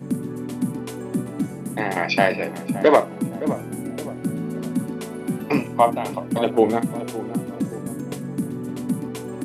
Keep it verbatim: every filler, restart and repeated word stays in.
อ่าใช่ใช่ก็แบบก็แบบความต่างของอุณหภูมินะอุณหภูมินะ